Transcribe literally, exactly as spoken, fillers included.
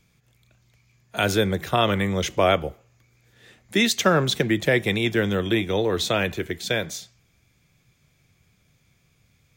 as in the Common English Bible. These terms can be taken either in their legal or scientific sense.